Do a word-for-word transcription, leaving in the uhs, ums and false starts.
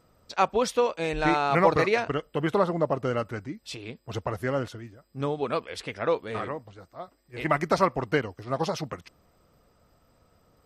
ha puesto en la sí, no, no, portería... Pero, pero, ¿tú has visto la segunda parte del Atleti? Sí. Pues se parecía a la del Sevilla. No, bueno, es que claro... Eh, claro, pues ya está. Y encima eh, quitas al portero, que es una cosa súper chula.